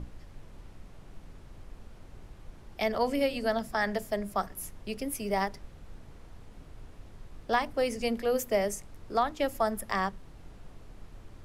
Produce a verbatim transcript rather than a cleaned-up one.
And over here you're gonna find different fonts. You can see that. Likewise, you can close this, launch your fonts app,